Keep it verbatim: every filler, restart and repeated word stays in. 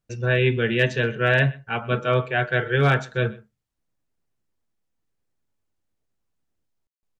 बस भाई बढ़िया चल रहा है। आप बताओ क्या कर रहे हो आजकल।